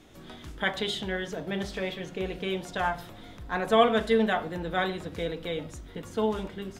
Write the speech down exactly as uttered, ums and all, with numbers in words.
practitioners, administrators, Gaelic Games staff, and it's all about doing that within the values of Gaelic Games. It's so inclusive.